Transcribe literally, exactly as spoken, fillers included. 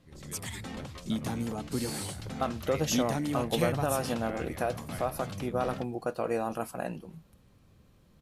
Amb tot això, el govern de la Generalitat fa efectiva la convocatòria del referèndum.